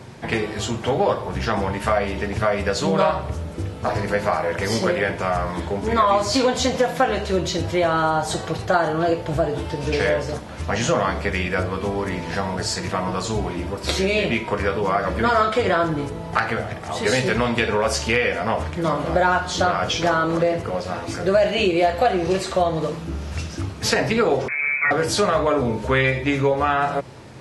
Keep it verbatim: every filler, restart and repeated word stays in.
Che sul tuo corpo, diciamo, li fai, te li fai da sola? No. Ah, te li fai fare perché comunque sì. diventa un compito. No, ti concentri a farlo e ti concentri a sopportare, non è che puoi fare tutte e due le certo. cose. Ma ci sono anche dei tatuatori, diciamo, che se li fanno da soli, forse sì. dei piccoli tatuaggi. Ovviamente... No, no, anche grandi. Anche, ovviamente sì, sì. non dietro la schiena, no? Perché no, braccia, braccia, gambe. Cosa, dove arrivi? Eh, qua arrivi pure scomodo. Senti, io, una persona qualunque, dico, ma